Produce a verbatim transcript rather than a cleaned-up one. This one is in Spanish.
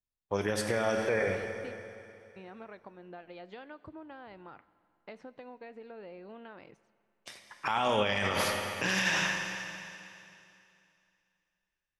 Podrías ¿Qué quedarte, comida me recomendarías? Yo no como nada de mar. Eso tengo que decirlo de una vez. ah, bueno,